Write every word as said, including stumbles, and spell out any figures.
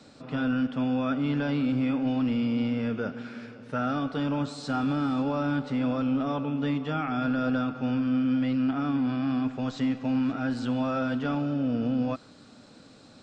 توكلت وإليه أنيب فاطر السماوات والأرض جعل لكم من أنفسكم أزواجا